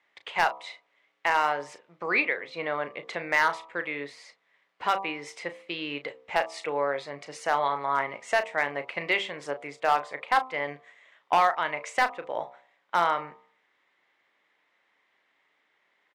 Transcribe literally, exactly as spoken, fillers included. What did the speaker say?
kept as breeders, you know, and to mass produce puppies to feed pet stores and to sell online, et cetera. And the conditions that these dogs are kept in are unacceptable. Um,